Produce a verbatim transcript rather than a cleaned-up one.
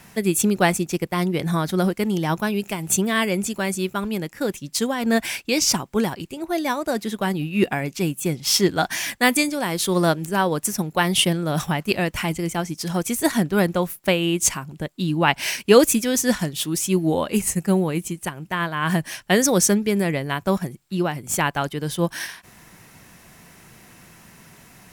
自己亲密关系这个单元哈，除了会跟你聊关于感情啊、人际关系方面的课题之外呢，也少不了一定会聊的就是关于育儿这件事了。那今天就来说了，你知道我自从官宣了怀第二胎这个消息之后，其实很多人都非常的意外，尤其就是很熟悉我，一直跟我一起长大啦，很反正是我身边的人啦，都很意外、很吓到，觉得说